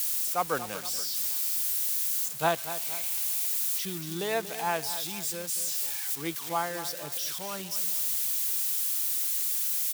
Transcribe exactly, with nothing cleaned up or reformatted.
stubbornness. But to live as Jesus requires a choice.